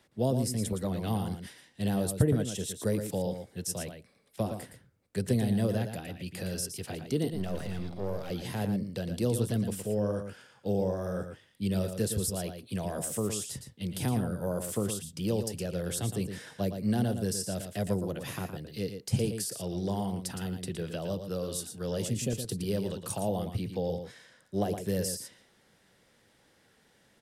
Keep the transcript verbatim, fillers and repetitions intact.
while these things were going on. And I was pretty much just grateful. It's like, fuck, good thing I know that guy, because if I didn't know him, or I hadn't done deals with him before, or, you know, if this was like, you know, our first encounter or our first deal together or something, like none of this stuff ever would have happened. It takes a long time to develop those relationships, to be able to call on people like this.